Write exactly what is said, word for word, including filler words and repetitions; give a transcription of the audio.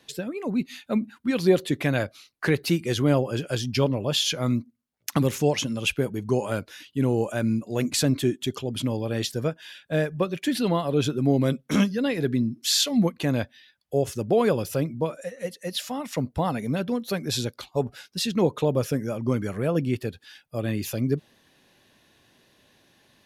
You know, we um, we're there to kind of critique as well as, as journalists. Um, And we're fortunate in the respect we've got, uh, you know, um, links into to clubs and all the rest of it. Uh, but the truth of the matter is, at the moment, United have been somewhat kind of off the boil, I think. But it, it's far from panic. I mean, I don't think this is a club. This is no club, I think, that are going to be relegated or anything. The